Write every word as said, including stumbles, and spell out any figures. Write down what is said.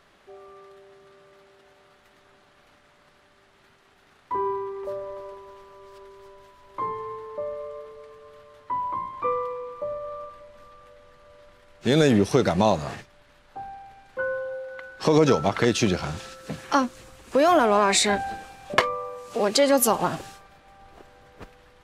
淋了雨会感冒的，喝口酒吧，可以去去寒。啊，不用了，罗老师，我这就走了。